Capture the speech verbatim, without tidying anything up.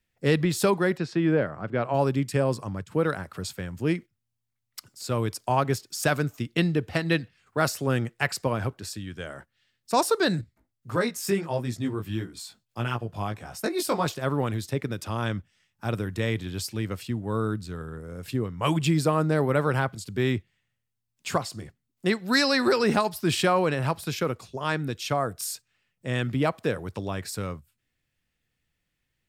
It'd be so great to see you there. I've got all the details on my Twitter at Chris Van Vliet. So it's August seventh, the Independent Wrestling Expo. I hope to see you there. It's also been great seeing all these new reviews on Apple Podcasts. Thank you so much to everyone who's taken the time out of their day to just leave a few words or a few emojis on there, whatever it happens to be. Trust me, it really, really helps the show, and it helps the show to climb the charts and be up there with the likes of